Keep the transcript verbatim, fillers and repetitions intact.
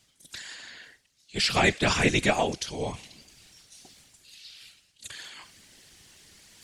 Hier schreibt der heilige Autor: